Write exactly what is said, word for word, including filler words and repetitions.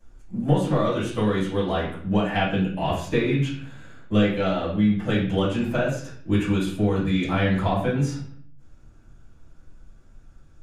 Most of our other stories were like what happened off stage. Like uh, we played Bludgeon Fest, which was for the Iron Coffins.